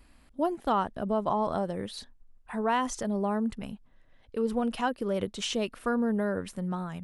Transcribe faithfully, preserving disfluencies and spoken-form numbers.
One thought, above all others, harassed and alarmed me. It was one calculated to shake firmer nerves than mine.